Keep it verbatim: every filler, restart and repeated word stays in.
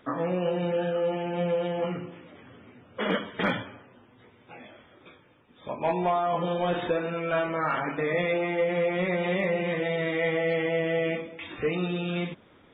صلى الله وسلم عليك سيد